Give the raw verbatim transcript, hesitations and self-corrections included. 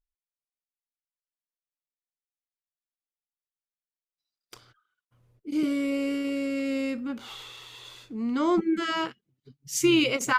Ehm, non sì, esa